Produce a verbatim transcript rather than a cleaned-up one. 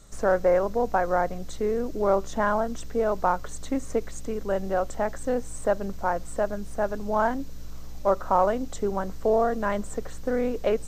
are available by writing to World Challenge, P O Box two sixty, Lindale, Texas seven five seven seven one, or calling two one four, nine six three, eight